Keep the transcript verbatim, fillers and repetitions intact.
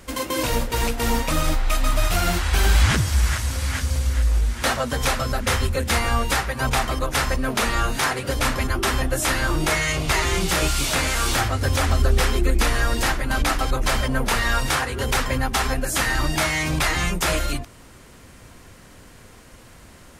Double the trouble, the baby go down. Tapping the bubble, go flipping around. Hottie go thumping, I'm bumping the sound. Bang, bang, take it down. Double the trouble, the baby go down. Tapping the bubble, go flipping around. Hottie go thumping, I'm bumping the sound. Bang, bang, take it down.